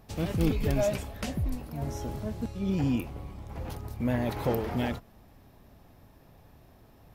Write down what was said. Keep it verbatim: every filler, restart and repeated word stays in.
Nice to meet you guys. Nice to meet you. Mad cold, mad.